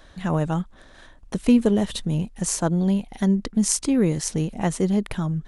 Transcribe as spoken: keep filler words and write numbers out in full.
However, the fever left me as suddenly and mysteriously as it had come,